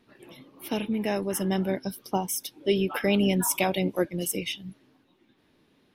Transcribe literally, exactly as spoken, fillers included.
Farmiga was a member of Plast, the Ukrainian scouting organization.